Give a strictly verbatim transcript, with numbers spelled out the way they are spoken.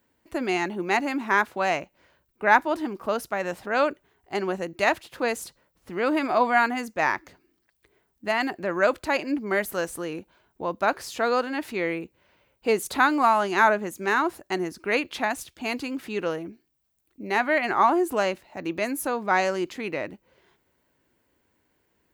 The man who met him halfway, grappled him close by the throat, and with a deft twist, threw him over on his back. Then the rope tightened mercilessly, while Buck struggled in a fury, his tongue lolling out of his mouth and his great chest panting futilely. Never in all his life had he been so vilely treated.